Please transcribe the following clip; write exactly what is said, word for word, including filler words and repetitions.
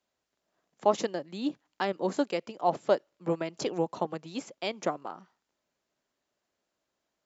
Fortunately I am also getting offered romantic comedies and drama